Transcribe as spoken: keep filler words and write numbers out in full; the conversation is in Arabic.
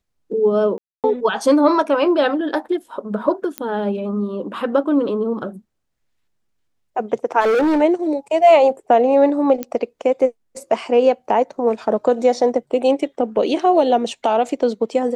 و... مم. وعشان هم كمان بيعملوا الاكل في- بحب، فيعني بحب اكل من ايديهم قوي. طب بتتعلمي منهم وكده، يعني بتتعلمي منهم التركات السحرية بتاعتهم والحركات دي عشان تبتدي انتي تطبقيها، ولا مش بتعرفي تظبطيها